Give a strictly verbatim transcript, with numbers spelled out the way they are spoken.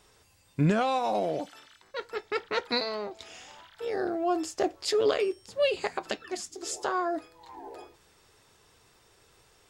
No! You're one step too late. We have the crystal star.